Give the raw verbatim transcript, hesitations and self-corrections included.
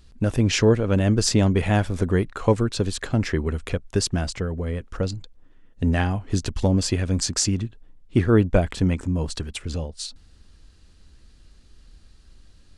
Nothing short of an embassy on behalf of the great coverts of his country would have kept this master away at present, and now, his diplomacy having succeeded, he hurried back to make the most of its results.